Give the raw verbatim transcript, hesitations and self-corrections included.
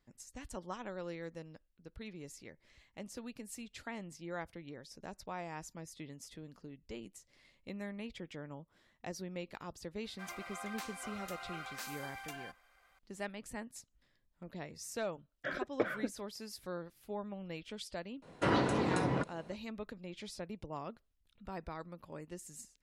That's, that's a lot earlier than the previous year. And so we can see trends year after year. So that's why I ask my students to include dates in their nature journal as we make observations, because then we can see how that changes year after year. Does that make sense? Okay, so a couple of resources for formal nature study. We have uh, the Handbook of Nature Study blog by Barb McCoy. This is